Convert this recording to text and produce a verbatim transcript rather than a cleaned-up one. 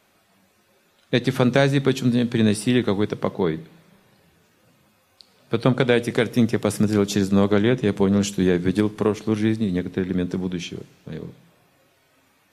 Эти фантазии почему-то мне приносили какой-то покой. Потом, когда эти картинки я посмотрел через много лет, я понял, что я видел прошлую жизнь и некоторые элементы будущего моего.